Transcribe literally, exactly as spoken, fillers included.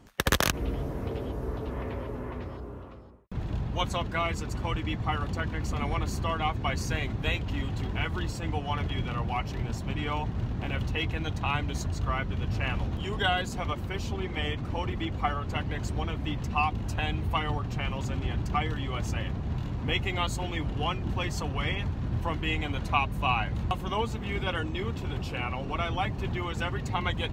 What's up guys, it's Cody B Pyrotechnics, and I want to start off by saying thank you to every single one of you that are watching this video and have taken the time to subscribe to the channel. You guys have officially made Cody B Pyrotechnics one of the top ten firework channels in the entire U S A, making us only one place away from being in the top five. Now, for those of you that are new to the channel, what I like to do is every time I get